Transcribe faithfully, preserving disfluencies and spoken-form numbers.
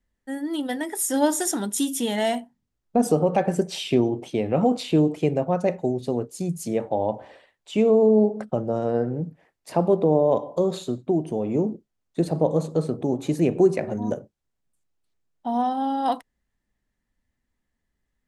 嗯，你们那个时候是什么季节嘞？那时候大概是秋天，然后秋天的话，在欧洲的季节哦，就可能差不多二十度左右，就差不多二十二十度，其实也不会讲很哦冷。哦